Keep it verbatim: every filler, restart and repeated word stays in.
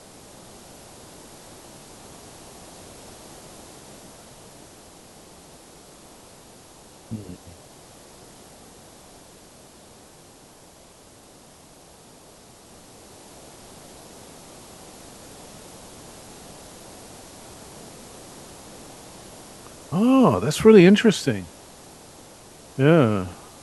Mm. Oh, that's really interesting. Yeah.